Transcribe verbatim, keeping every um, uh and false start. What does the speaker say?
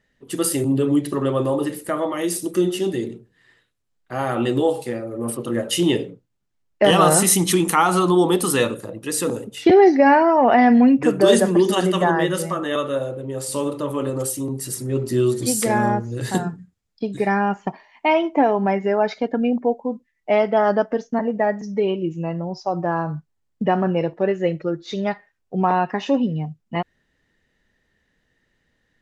Tipo assim, não deu muito problema não, mas ele ficava mais no cantinho dele. A Lenor, que é a nossa outra gatinha, ela se Aham. sentiu em casa no momento zero, cara. Que Impressionante. legal! É muito Deu da, dois da minutos, ela já tava no meio das personalidade. panelas da, da minha sogra, tava olhando assim, disse assim, meu Deus do Que céu, graça, velho. que graça. É, então, mas eu acho que é também um pouco é, da, da personalidade deles, né? Não só da, da maneira. Por exemplo, eu tinha uma cachorrinha, né?